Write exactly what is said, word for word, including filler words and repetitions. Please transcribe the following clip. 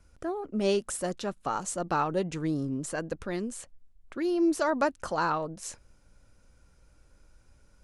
"Don't make such a fuss about a dream," said the prince. "Dreams are but clouds."